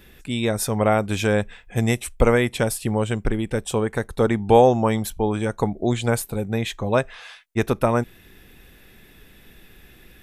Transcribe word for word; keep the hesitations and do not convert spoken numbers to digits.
Ja som rád, že hneď v prvej časti môžem privítať človeka, ktorý bol mojím spolužiakom už na strednej škole. Je to talent